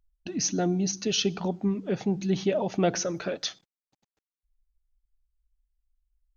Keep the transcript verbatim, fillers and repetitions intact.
islamistische Gruppen öffentliche Aufmerksamkeit.